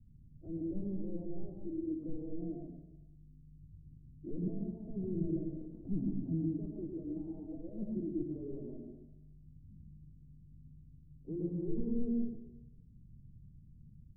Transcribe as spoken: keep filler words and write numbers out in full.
المنظرات المكرمات وما أذن لك أن تقف مع ذوات المكونات. قل انظروا